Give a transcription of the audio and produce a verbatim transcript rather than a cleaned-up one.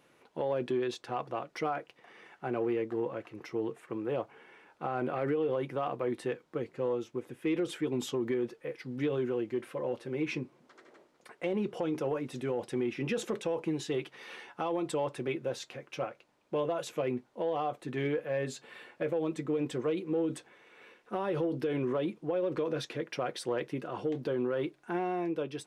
All I do is tap that track and away I go, I control it from there. And I really like that about it, because with the faders feeling so good, it's really, really good for automation. Any point I wanted to do automation, just for talking's sake, I want to automate this kick track. Well, that's fine. All I have to do is, if I want to go into write mode, I hold down right. While I've got this kick track selected, I hold down right and I just